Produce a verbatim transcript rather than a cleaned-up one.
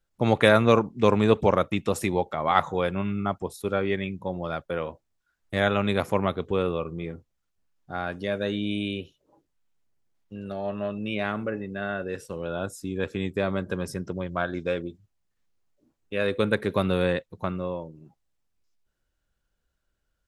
como quedando dor- dormido por ratitos y boca abajo, en una postura bien incómoda, pero era la única forma que pude dormir. Ah, ya de ahí, no, no, ni hambre ni nada de eso, ¿verdad? Sí, definitivamente me siento muy mal y débil. Ya de cuenta que cuando, cuando